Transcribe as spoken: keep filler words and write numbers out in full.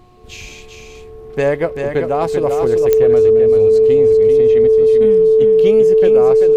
Pega, pega o pedaço da folha que você quer, mais ou menos uns quinze, vinte centímetros, e quinze pedaços